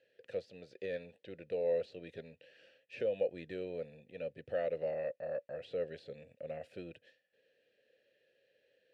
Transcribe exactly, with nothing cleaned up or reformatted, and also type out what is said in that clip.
customers in through the door so we can show them what we do and, you know, be proud of our, our, our service and, and our food.